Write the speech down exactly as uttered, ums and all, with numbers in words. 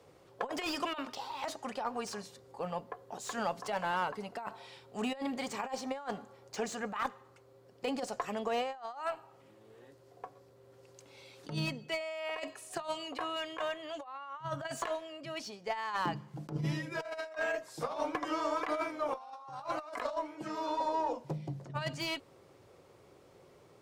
언제 이것만 계속 그렇게 하고 있을 건 없, 수는 없잖아. 그러니까 우리 회원님들이 잘하시면 절수를 막 땡겨서 가는 거예요. 이댁 성주는 와가 성주 시작. 이댁 성주는 와가 성주. 저 집